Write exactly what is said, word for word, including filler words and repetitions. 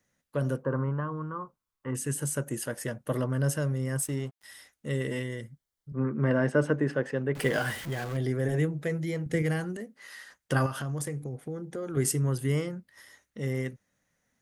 Cuando termina uno, es esa satisfacción. Por lo menos a mí así, eh, m me da esa satisfacción de que, ay, ya me liberé de un pendiente grande, trabajamos en conjunto, lo hicimos bien, eh